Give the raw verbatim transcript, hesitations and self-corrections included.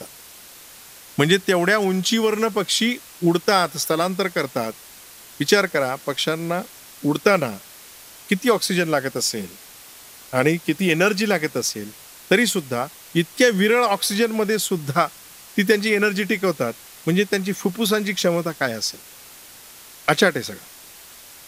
म्हणजे तेवढ्या उंचीवरनं पक्षी उडतात, स्थलांतर करतात. विचार करा, पक्ष्यांना उडताना किती ऑक्सिजन लागत असेल आणि किती एनर्जी लागत असेल, तरी सुद्धा इतक्या विरळ ऑक्सिजनमध्ये सुद्धा ती त्यांची एनर्जी टिकवतात. म्हणजे त्यांची फुफ्फुसांची क्षमता काय असेल, अचाट आहे सगळं.